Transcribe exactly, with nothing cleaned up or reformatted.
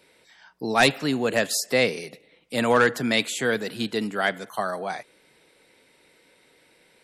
likely would have stayed in order to make sure that he didn't drive the car away.